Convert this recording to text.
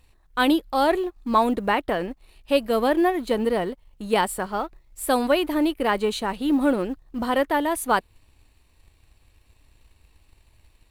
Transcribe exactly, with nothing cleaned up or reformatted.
आणि earl Mountbatten हे governor general यासह संवैधानिक राजेशाही म्हणून भारताला स्वातंत्र्य